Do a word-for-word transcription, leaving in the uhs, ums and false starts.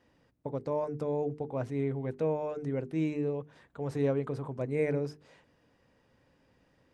Un poco tonto, un poco así juguetón, divertido, cómo se lleva bien con sus compañeros.